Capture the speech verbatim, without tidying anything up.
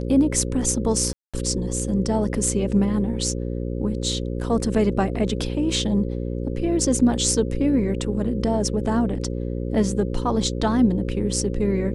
inexpressible softness and delicacy of manners, which, cultivated by education, appears as much superior to what it does without it, as the polished diamond appears superior